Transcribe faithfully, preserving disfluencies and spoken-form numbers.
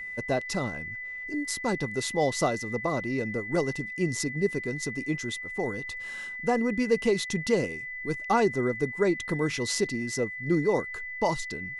At that time, in spite of the small size of the body and the relative insignificance of the interest before it, than would be the case today with either of the great commercial cities of New York, Boston,